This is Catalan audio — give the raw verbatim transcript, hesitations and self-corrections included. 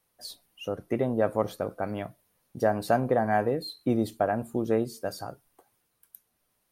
Els soldats sortiren llavors del camió, llançant granades i disparant fusells d'assalt.